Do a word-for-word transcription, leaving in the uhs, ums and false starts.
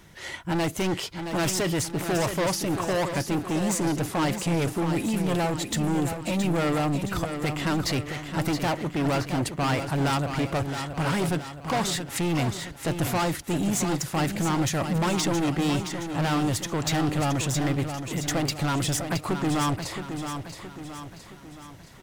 And I think, and, I and I've said this before, for us in Cork, I think the easing of the five K, if we were even allowed to move anywhere around the, the county, I think that would be welcomed by a lot of people. But I have a gut feeling that the five, the easing of the five kilometre might only be allowing us to go ten kilometres or maybe twenty kilometres. I could be wrong.